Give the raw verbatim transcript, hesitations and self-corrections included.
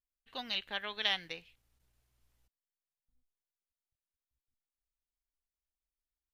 con el carro grande.